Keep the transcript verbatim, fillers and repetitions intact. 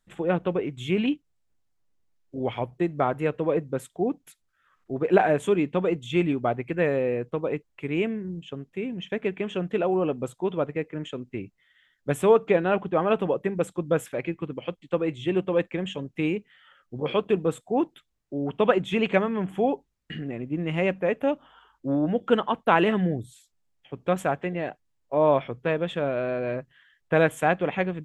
فوقيها طبقة جيلي، وحطيت بعديها طبقة بسكوت، وب... لا سوري، طبقة جيلي وبعد كده طبقة كريم شانتيه. مش فاكر كريم شانتيه الأول ولا بسكوت وبعد كده كريم شانتيه. بس هو كان أنا كنت بعملها طبقتين بسكوت بس، فأكيد كنت بحط طبقة جيلي وطبقة كريم شانتيه، وبحط البسكوت وطبقة جيلي كمان من فوق يعني دي النهاية بتاعتها. وممكن أقطع عليها موز، حطها ساعتين يا اه حطها يا باشا ثلاث ساعات ولا حاجة في